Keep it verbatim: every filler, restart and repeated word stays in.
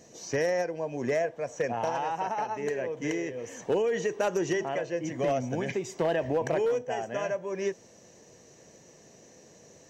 Você era uma mulher para sentar ah, nessa cadeira aqui. Deus. Hoje está do jeito ah, que a gente gosta. Tem muita né? história boa para contar, né? Muita história bonita.